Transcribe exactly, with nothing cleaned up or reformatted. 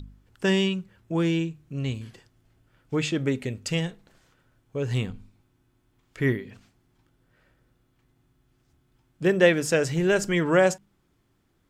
thing we need. We should be content with Him. Period. Then David says, He lets me rest